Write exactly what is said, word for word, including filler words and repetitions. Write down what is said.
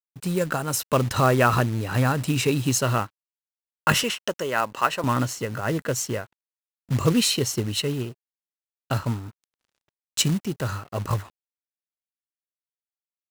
जातीयगानस्पर्धायाः न्यायाधीशैः सह अशिष्टतया भाषमाणस्य गायकस्य भविष्यस्य विषये अहं चिन्तितः अभवम्।